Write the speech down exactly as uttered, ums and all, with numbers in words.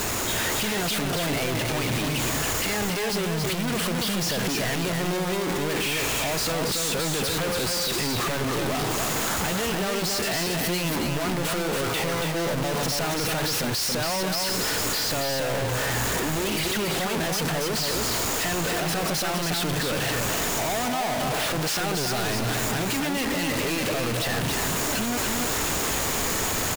getting us from point A to point B. And there's a beautiful piece at the end of the movie which also served its purpose incredibly well. I didn't notice anything wonderful or terrible about the sound effects themselves, so weak to a point, I suppose, and I thought the sound mix was good. All in all, for the sound design, I'm giving it an eight out of ten.